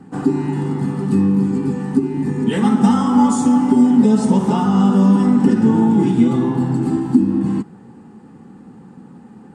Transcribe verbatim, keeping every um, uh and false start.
Levantamos un mundo esfozado entre tú y yo.